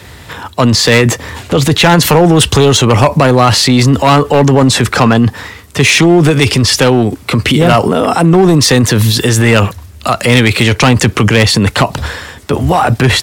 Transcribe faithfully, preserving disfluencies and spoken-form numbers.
unsaid. There's the chance for all those players who were hurt by last season, or, or the ones who've come in, to show that they can still compete yeah. at that level. I know the incentive is there uh, anyway, because you're trying to progress in the cup, but what a boost